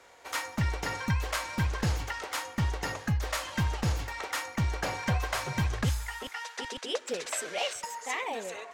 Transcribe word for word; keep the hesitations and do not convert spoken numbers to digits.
D J Suresh Style.